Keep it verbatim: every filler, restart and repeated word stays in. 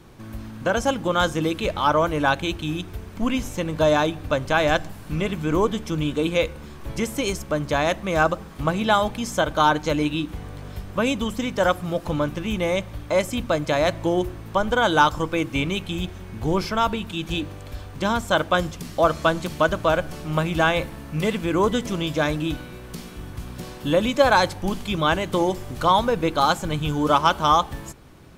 दरअसल गुना जिले के आरोन इलाके की पूरी सिनगयाई पंचायत निर्विरोध चुनी गई है, जिससे इस पंचायत में अब महिलाओं की सरकार चलेगी। वहीं दूसरी तरफ मुख्यमंत्री ने ऐसी पंचायत को पंद्रह लाख रुपए देने की घोषणा भी की थी, जहां सरपंच और पंच पद पर महिलाएं निर्विरोध चुनी जाएंगी। ललिता राजपूत की माने तो गांव में विकास नहीं हो रहा था,